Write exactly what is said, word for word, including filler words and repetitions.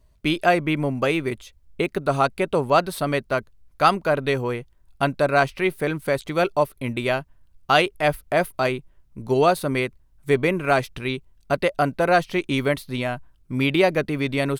PIB Mumbai ਵਿੱਚ ਇੱਕ ਦਹਾਕੇ ਤੋਂ ਵੱਧ ਸਮੇਂ ਤੱਕ ਕੰਮ ਕਰਦੇ ਹੋਏ ਅੰਤਰਰਾਸ਼ਟਰੀ film festival of India I F F I, Goa ਸਮੇਤ ਵਿਭਿੰਨ ਰਾਸ਼ਟਰੀ ਅਤੇ ਅੰਤਰਰਾਸ਼ਟਰੀ ਈਵੈਂਟਸ ਦੀਆਂ ਮੀਡੀਆ ਗਤੀਵਿਧੀਆਂ ਨੂੰ